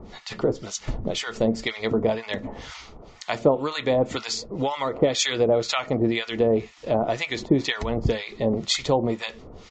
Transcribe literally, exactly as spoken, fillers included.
to Christmas. I'm not sure if Thanksgiving ever got in there. I felt really bad for this Walmart cashier that I was talking to the other day. Uh, I think it was Tuesday or Wednesday, and she told me that